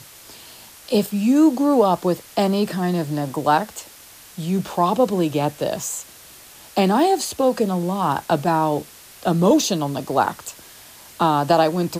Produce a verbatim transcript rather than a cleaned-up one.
If you grew up with any kind of neglect, you probably get this. And I have spoken a lot about emotional neglect uh, that I went through